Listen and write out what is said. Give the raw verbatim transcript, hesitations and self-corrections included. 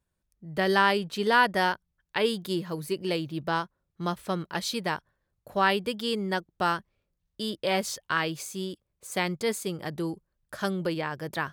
ꯙꯂꯥꯏ ꯖꯤꯂꯥꯗ ꯑꯩꯒꯤ ꯍꯧꯖꯤꯛ ꯂꯩꯔꯤꯕ ꯃꯐꯝ ꯑꯁꯤꯗ ꯈ꯭ꯋꯥꯏꯗꯒꯤ ꯅꯛꯄ ꯏ ꯑꯦꯁ ꯑꯥꯏ ꯁꯤ ꯁꯦꯟꯇꯔꯁꯤꯡ ꯑꯗꯨ ꯈꯪꯕ ꯌꯥꯒꯗ꯭ꯔꯥ?